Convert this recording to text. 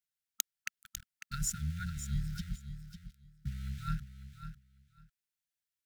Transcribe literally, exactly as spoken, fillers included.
Asa mani